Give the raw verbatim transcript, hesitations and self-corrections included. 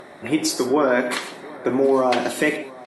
hits the work, the more uh, effective